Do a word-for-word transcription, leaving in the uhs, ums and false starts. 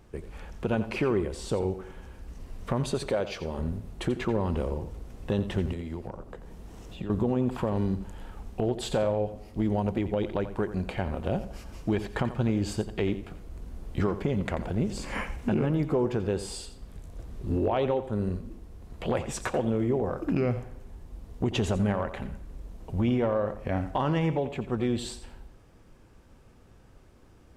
But I'm curious, so from Saskatchewan to Toronto, then to New York. So you're going from old style, we want to be white like Britain, Canada, with companies that ape European companies, and yeah. then you go to this wide open place called New York, yeah. which is American. We are yeah. unable to produce